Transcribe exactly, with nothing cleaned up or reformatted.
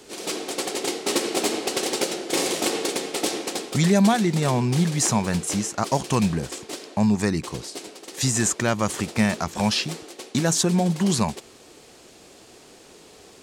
William Hall est né en mille huit cent vingt-six à Horton Bluff, en Nouvelle-Écosse. Fils d'esclaves africains affranchis, il a seulement douze ans.